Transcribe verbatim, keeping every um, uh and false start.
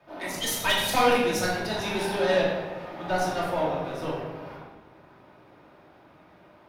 Es ist ein feuriges, ein intensives Duell. Und das in der Vorrunde. So.